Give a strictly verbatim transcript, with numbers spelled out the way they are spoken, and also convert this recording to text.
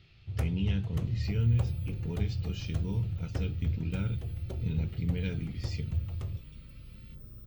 Tenía condiciones y por esto llegó a ser titular en la Primera División.